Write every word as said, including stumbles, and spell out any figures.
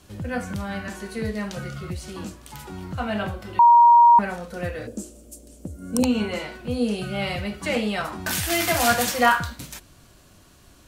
プラスマイナス充電もできるし、カメラも撮れる、カメラも撮れる。いいね、いいね、めっちゃいいやん。続いても私だ。